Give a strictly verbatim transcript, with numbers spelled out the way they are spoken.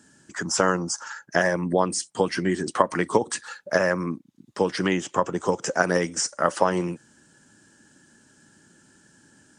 concerns um, once poultry meat is properly cooked. Um, poultry meat properly cooked and eggs are fine.